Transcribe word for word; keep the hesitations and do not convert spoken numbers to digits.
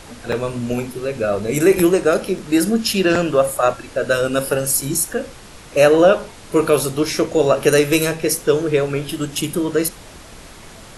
Caramba, muito legal, né? E, e o legal é que mesmo tirando a fábrica da Ana Francisca, ela, por causa do chocolate, que daí vem a questão realmente do título da história.